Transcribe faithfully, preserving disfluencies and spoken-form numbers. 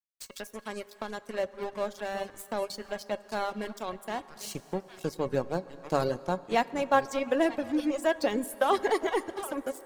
Przesłuchanie trwa na tyle długo, że stało się dla świadka męczące. Siku, przysłowiowe, toaleta. Jak najbardziej, byle pewnie nie za często. Są to